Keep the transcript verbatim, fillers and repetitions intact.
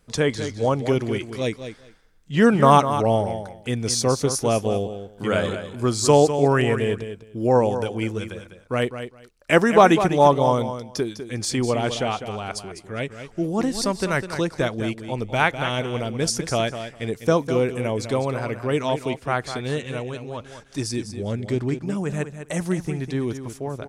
it takes is one, one good week. week. Like, like you're, you're not, not wrong, wrong in the in surface, surface level, right. know, result-oriented world, world that we live in, right? right? Everybody, Everybody can log can on, on to, to, and see what, see what I shot the last week, right? right? Well, what if what something, something I clicked that week on the back nine when I missed the cut and it felt good and I was going, I had a great off-week practice in it and I went and won? Is it one good week? No, it had everything to do with before that.